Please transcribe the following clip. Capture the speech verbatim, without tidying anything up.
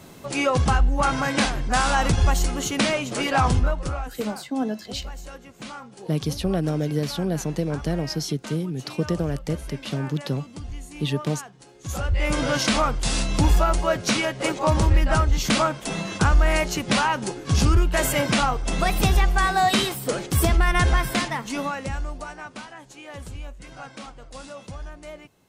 E eu pago amanhã na larica do chinês virar o meu próximo. Prévention à notre échelle. La question de la normalisation de la santé mentale en société me trottait dans la tête depuis un bout de temps. Et je pense... Só tenho dois contos. Por favor, tia, tem como me dar um desconto? Amanhã te pago, juro que é sem falta. Você já falou isso semana passada. De rolê no Guanabara, tiazinha fica tonta. Quando eu vou na América.